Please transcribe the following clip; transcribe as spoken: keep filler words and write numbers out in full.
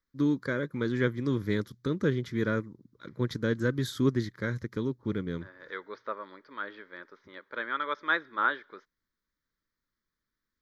Do caraca, mas eu já vi no vento tanta gente virar quantidades absurdas de carta que é loucura mesmo. É, eu gostava muito mais de vento, assim. é- Pra mim é um negócio mais mágico, assim.